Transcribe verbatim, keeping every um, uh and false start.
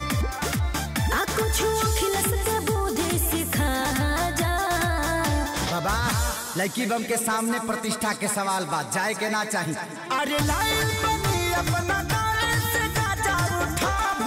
आ कुछ खिलस के बुद्धि सिखा जा। बाबा लड़की बम के सामने प्रतिष्ठा के सवाल बात जाए के ना चाहिए। अरे लाइन बनी अपना